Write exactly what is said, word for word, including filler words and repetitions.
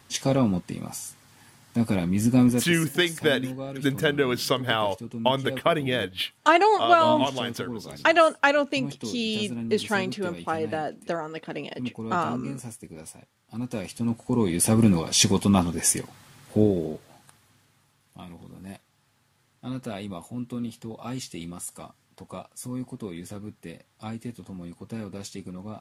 力を持っています。だから水亀座 to think that Nintendo is somehow on the cutting edge. I don't well online services. I don't I don't think he is trying to imply that they're on the cutting edge. これは断言させてください。あなたは人の心を揺さぶるのが仕事なのですよ。ほう。なるほどね。あなたは今本当に人を愛していますかとか、そういうことを揺さぶって相手と共に答えを出していくのが